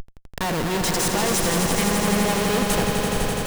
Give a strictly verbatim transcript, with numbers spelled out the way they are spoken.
I don't mean to despise them, and I don't need them.